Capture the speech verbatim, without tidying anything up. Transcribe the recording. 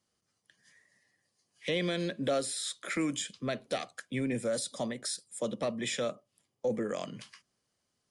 Heyman does Scrooge McDuck universe comics for the publisher Oberon.